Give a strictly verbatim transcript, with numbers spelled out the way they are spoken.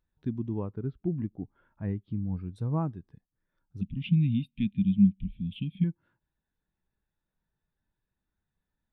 будувати республіку, а які можуть завадити. Запрошений гість п'яти розмов про філософію